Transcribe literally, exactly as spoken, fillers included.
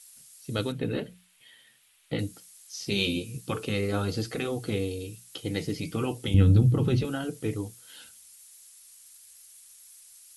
¿Sí me hago entender? En- sí, porque a veces creo que, que necesito la opinión de un profesional, pero